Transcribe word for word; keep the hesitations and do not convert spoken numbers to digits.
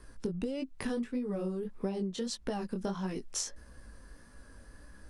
The big country road ran just back of the heights.